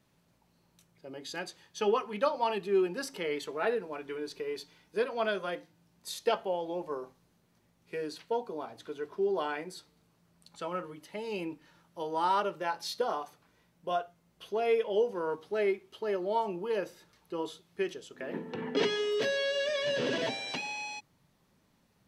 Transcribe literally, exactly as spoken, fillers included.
Does that make sense? So what we don't want to do in this case, or what I didn't want to do in this case, is I didn't want to like step all over his focal lines because they're cool lines. So I wanted to retain a lot of that stuff, but play over, play, play along with those pitches, okay?